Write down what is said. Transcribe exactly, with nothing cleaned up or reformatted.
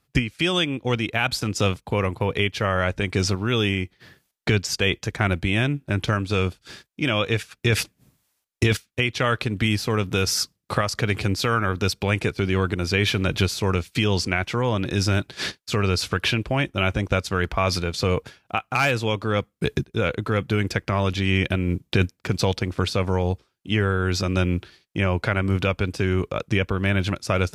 the feeling or the absence of quote unquote H R, I think, is a really good state to kind of be in, in terms of, you know, if, if, if H R can be sort of this cross-cutting concern or this blanket through the organization that just sort of feels natural and isn't sort of this friction point, then I think that's very positive. So I, I as well grew up, uh, grew up doing technology and did consulting for several years, and then, you know, kind of moved up into uh, the upper management side of